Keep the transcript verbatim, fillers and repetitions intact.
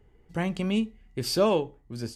Pranking me? If so, it was a